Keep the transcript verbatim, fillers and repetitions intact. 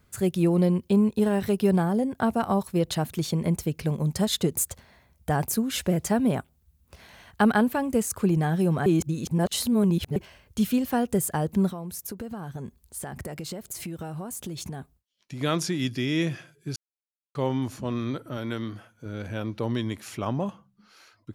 Regionen in ihrer regionalen, aber auch wirtschaftlichen Entwicklung unterstützt. Dazu später mehr. Am Anfang des Kulinarium die Vielfalt des Alpenraums zu bewahren, sagt der Geschäftsführer Horst Lichtner. Die ganze Idee ist gekommen von einem äh, Herrn Dominik Flammer,